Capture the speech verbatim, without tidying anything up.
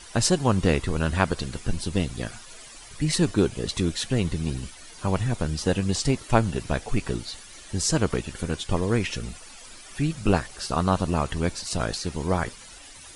I said one day to an inhabitant of Pennsylvania, "Be so good as to explain to me how it happens that an estate founded by Quakers is celebrated for its toleration. Freed blacks are not allowed to exercise civil rights.